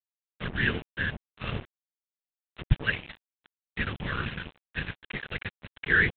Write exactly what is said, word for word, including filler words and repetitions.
a real sense of the place in a horror film. And it's like a scary